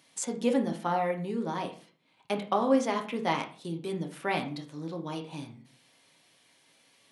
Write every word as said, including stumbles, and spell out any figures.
had given the fire new life, and always after that he had been the friend of the little white hen.